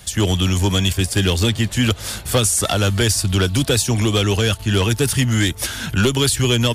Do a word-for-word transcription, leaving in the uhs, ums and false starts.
ont de nouveau manifesté leurs inquiétudes face à la baisse de la dotation globale horaire qui leur est attribuée. Le Bressurénard